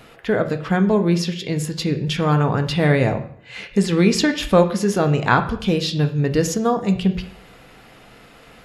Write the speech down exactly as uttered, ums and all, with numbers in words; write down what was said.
Director of the Krembo Research Institute in Toronto, Ontario. His research focuses on the application of medicinal and computer